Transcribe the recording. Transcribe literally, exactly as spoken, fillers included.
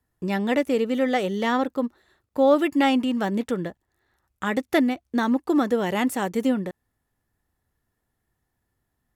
ഞങ്ങടെ തെരുവിലുള്ള എല്ലാവർക്കും Covid nineteen വന്നിട്ടുണ്ട്, അടുത്തന്നെ നമുക്കും അത് വരാൻ സാധ്യതയുണ്ട്.